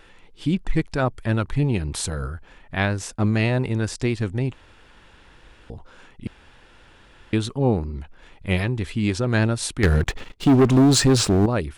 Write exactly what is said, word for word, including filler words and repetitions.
He picked up an opinion, sir, as a man in a state of nature his own, and if he is a man of spirit, he would lose his life